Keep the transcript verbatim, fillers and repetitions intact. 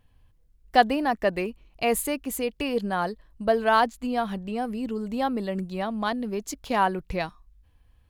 ਕਦੇ ਨਾ ਕਦੇ ਐਸੇ ਕਿਸੇ ਢੇਰ ਨਾਲ ਬਲਰਾਜ ਦੀਆਂ ਹੱਡੀਆਂ ਵੀ ਰੁਲਦੀਆਂ ਮਿਲਣਗੀਆਂ ਮਨ ਵਿਚ ਖਿਆਲ ਉੱਠਿਆ.